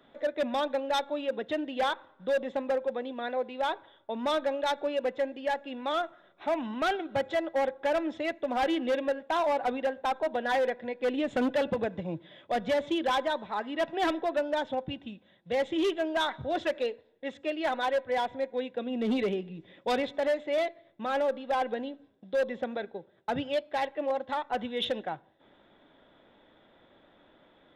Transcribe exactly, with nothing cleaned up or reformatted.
करके मां गंगा को ये वचन दिया, दो दिसंबर को बनी मानव दिवस, और मां गंगा को ये वचन दिया कि मां हम मन वचन और कर्म से तुम्हारी निर्मलता और अविरलता को बनाए रखने के लिए संकल्पबद्ध हैं। और जैसी राजा भागीरथ ने हमको गंगा सौंपी थी वैसी ही गंगा हो सके इसके लिए हमारे प्रयास में कोई कमी नहीं रहेगी। और इस तरह से मानव दीवार बनी दो दिसंबर को। अभी एक कार्यक्रम और था अधिवेशन का,